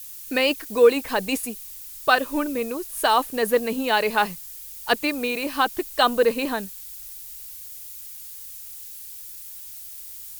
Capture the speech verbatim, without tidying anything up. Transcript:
ਮੈਂ ਇੱਕ ਗੋਲੀ ਖਾਧੀ ਸੀ ਪਰ ਹੁਣ ਮੈਨੂੰ ਸਾਫ਼ ਨਜ਼ਰ ਨਹੀਂ ਆ ਰਿਹਾ ਹੈ ਅਤੇ ਮੇਰੇ ਹੱਥ ਕੰਬ ਰਹੇ ਹਨ।